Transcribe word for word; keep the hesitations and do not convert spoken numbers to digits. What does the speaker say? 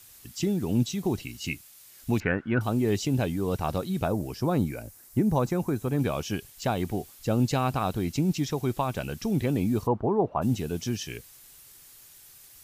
金融机构体系。目前，银行业信贷余额达到一百五十万亿元。银保监会昨天表示，下一步将加大对经济社会发展的重点领域和薄弱环节的支持。